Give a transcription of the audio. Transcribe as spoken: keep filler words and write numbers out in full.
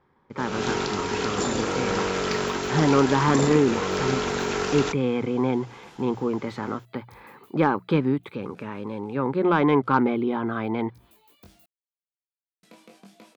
Hän on vähän höylähtänyt, eteerinen, niin kuin te sanotte, ja kevytkenkäinen, jonkinlainen kamelianainen.